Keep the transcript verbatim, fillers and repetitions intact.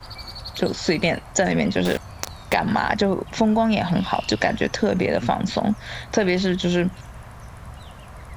就随便在那边就是干嘛，就风光也很好，就感觉特别的放松，特别是就是